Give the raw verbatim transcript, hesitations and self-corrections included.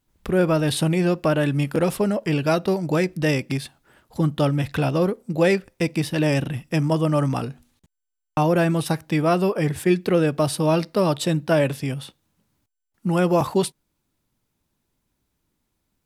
Prueba de sonido para el micrófono Elgato Wave D X, junto al mezclador Wave X L R en modo normal. Ahora hemos activado el filtro de paso alto a ochenta hercios. Nuevo ajuste.